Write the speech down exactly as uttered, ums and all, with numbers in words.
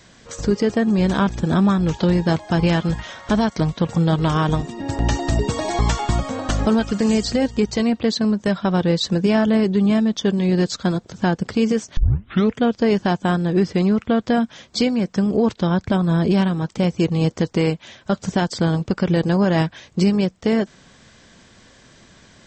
Studiyadan men Artyn Amanurdow ýazap barýaryn hazatlyň tolkunlaryny alyň. Hormatly dinleyijiler, geçen epleşigimizde habar berişimiz ýaly dünýä meçhurlygyny ýüze çykan ykdysady krizis ýurtlarda esasan ösen ýurtlarda jemgyýetiň ortak atlagyna ýarama täsirini ýetirdi. Ykdysadçylaryň pikirlerine görä jemgyýetde